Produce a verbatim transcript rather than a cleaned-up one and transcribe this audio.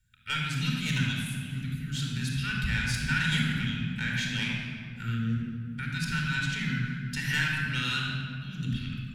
I was lucky enough over the course of this podcast, about a year ago, actually, um, about this time last year, to have Ron